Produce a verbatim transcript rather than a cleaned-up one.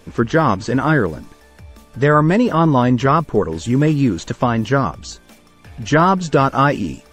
For jobs in Ireland. There are many online job portals you may use to find jobs. Jobs dot I E,